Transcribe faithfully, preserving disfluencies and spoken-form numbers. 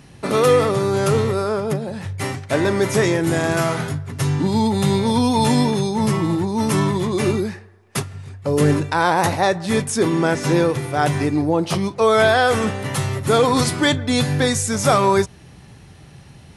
Oh, let me tell you now. Ooh, when I had you to myself, I didn't want you around. Those pretty faces always